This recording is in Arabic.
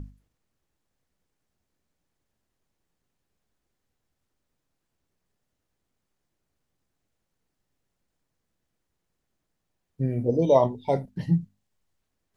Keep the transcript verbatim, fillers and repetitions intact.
مم، جميل يا عم الحاج.